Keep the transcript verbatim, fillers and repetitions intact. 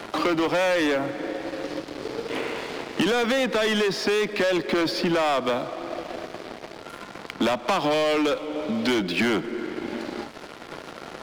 creux d'oreille. Il avait à y laisser quelques syllabes. La parole de Dieu.